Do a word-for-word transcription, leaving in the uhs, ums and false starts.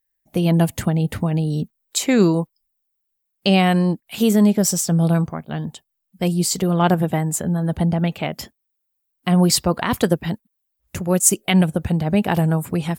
the end of twenty twenty-two. And he's an ecosystem builder in Portland. They used to do a lot of events, and then the pandemic hit. And we spoke after the pan- towards the end of the pandemic. I don't know if we have